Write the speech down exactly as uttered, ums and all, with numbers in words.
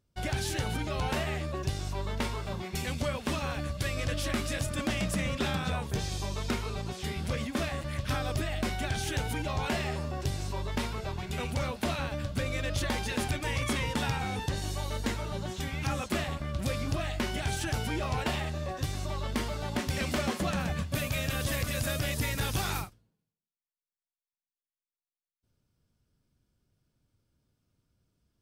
Got shit for all that. This is for the people that we need. And worldwide, banging the track just to maintain live. Yo, this is for the people of the street. Where you at? Holla back. Got shit for all that. This is for the people that we need. And worldwide, banging the track just to maintain live. This is for the people of the street. Holla back. Where you at? Got shit for all that. This is for the people that we need. And worldwide, banging the track just to maintain the vibe.